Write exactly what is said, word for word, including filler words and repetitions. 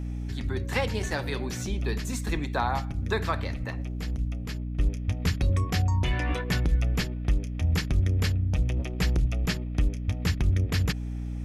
qui peut très bien servir aussi de distributeur de croquettes.